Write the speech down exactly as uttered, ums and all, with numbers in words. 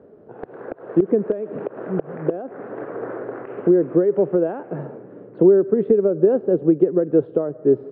You can thank Beth. We are grateful for that. So we're appreciative of this as we get ready to start this